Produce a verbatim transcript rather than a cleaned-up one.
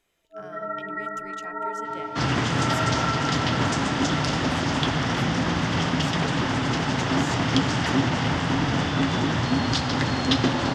Um, and you read three chapters a day.